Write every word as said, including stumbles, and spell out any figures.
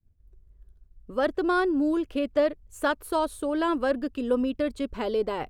वर्तमान मूल खेतर सत्त सौ सोलां वर्ग किलोमीटर च फैले दा ऐ।